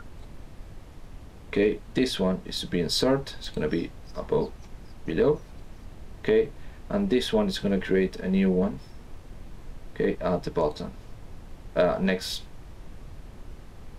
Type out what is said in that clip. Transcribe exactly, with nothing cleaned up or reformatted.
Okay, this one is to be insert, it's going to be above, below. Okay, and this one is going to create a new one. Okay, at the bottom, uh, next